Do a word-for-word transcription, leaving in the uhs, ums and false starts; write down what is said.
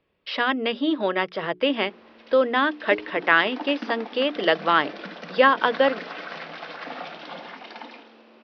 शान नहीं होना चाहते हैं तो नाक खटखटाएं के संकेत लगवाएं या अगर